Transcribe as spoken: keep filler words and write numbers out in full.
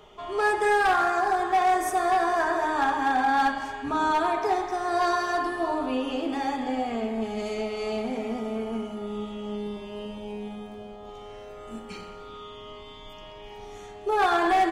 మదాలస మాట కాదు వినలే మానవ